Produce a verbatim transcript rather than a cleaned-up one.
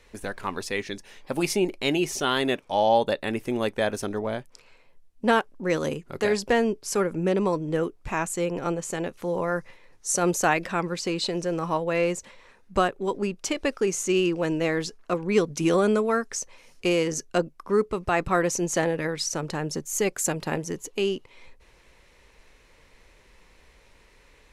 Is there conversations? Have we seen any sign at all that anything like that is underway? Not really. Okay. There's been sort of minimal note passing on the Senate floor, some side conversations in the hallways. But what we typically see when there's a real deal in the works is a group of bipartisan senators. Sometimes it's six, sometimes it's eight.